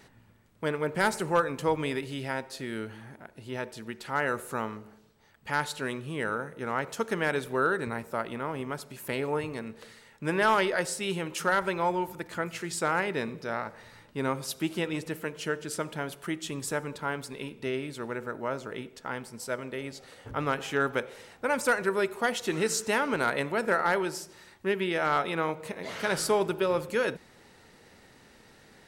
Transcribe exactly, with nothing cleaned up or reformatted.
When when Pastor Horton told me that he had to uh, he had to retire from pastoring here, you know, I took him at his word, and I thought, you know, he must be failing. And, and then now I, I see him traveling all over the countryside and, uh, you know, speaking at these different churches, sometimes preaching seven times in eight days or whatever it was, or eight times in seven days. I'm not sure. But then I'm starting to really question his stamina and whether I was maybe, uh, you know, kind of sold the bill of goods.